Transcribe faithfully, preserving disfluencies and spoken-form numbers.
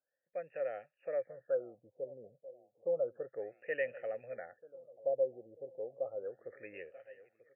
स्पन्सरा सरासनस्रायै बिसोरनि सौनायफोरखौ फेलें खालामहोना बादायगिरिफोरखौ गाहायाव खोख्लैयो।